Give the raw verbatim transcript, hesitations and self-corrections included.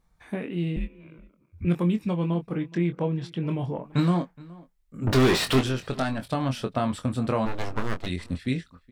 Е, І непомітно воно пройти повністю не могло. Ну, дивись, тут же ж питання в тому, що там сконцентровано дуже багато їхніх військ,